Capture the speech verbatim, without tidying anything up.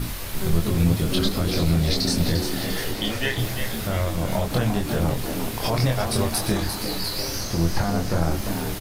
Тэгээд өмнөд явж байгаа хоёул өмнө ярьчихсан тийм. Энд одоо ингээд хоолны газрууд дээр тэгвэл та надаа